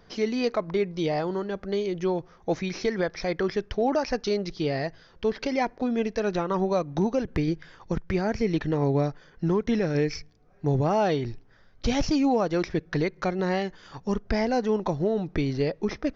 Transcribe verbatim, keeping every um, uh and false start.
के लिए एक अपडेट दिया है, उन्होंने अपने जो ऑफिशियल वेबसाइट है उसे थोड़ा सा चेंज किया है। तो उसके लिए आपको मेरी तरह जाना होगा गूगल पे और प्यार से लिखना होगा नोटिलस मोबाइल। जैसे ही वो आ जाए उस पर क्लिक करना है और पहला जो उनका होम पेज है उस पर